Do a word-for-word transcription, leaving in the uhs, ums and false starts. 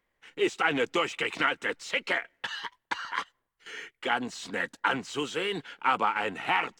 ist eine durchgeknallte Zicke. Ganz nett anzusehen, aber ein Herz